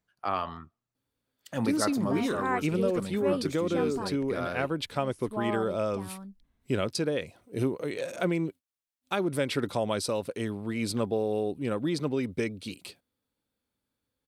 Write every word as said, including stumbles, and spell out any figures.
Um, and we've got some other Star Wars even though if you were to go to, like, to an uh, average comic book reader of, down. you know, today, who, I mean, I would venture to call myself a reasonable, you know, reasonably big geek.